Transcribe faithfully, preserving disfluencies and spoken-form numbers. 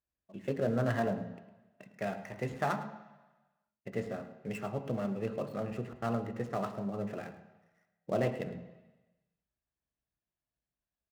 الفكرة إن أنا هالاند ك... كتسعة كتسعة مش هحطه مع مبابي خالص. أنا بشوف هالاند تسعة وأحسن مهاجم في العالم، ولكن